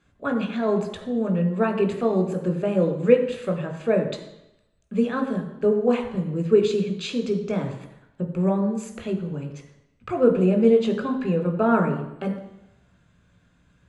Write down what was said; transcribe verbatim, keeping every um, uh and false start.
One held torn and ragged folds of the veil ripped from her throat. The other, the weapon with which she had cheated death, a bronze paperweight, probably a miniature copy of a Bari, and